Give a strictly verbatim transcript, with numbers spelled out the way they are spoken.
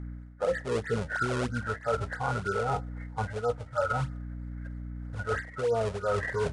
Basically it's going to feed, you just take a tiny bit out onto your applicator and just spill over those short